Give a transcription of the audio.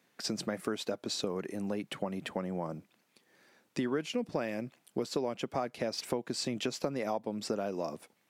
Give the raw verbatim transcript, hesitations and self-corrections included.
since my first episode in late twenty twenty-one. The original plan was to launch a podcast focusing just on the albums that I love.